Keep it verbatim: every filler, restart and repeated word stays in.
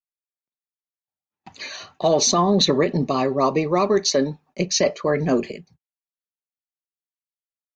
All songs are written by Robbie Robertson, except where noted.